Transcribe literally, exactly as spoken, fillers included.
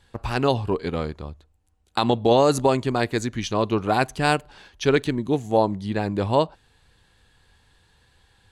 پناه رو ارائه داد. اما باز بانک مرکزی پیشنهاد رو رد کرد، چرا که میگفت وام گیرنده ها